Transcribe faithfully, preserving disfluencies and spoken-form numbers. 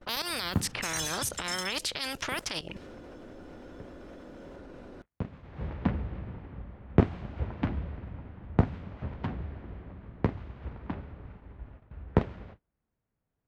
Walnut kernels are rich in protein.